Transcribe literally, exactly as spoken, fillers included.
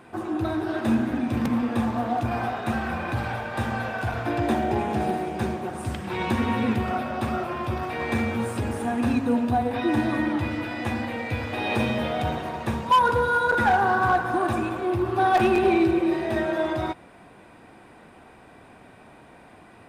세상이동 말고 모두라 거짓말이야.